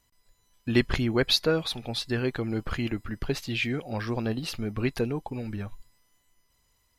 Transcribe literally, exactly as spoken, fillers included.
Les prix Webster sont considérés comme le prix le plus prestigieux en journalisme britanno-colombien.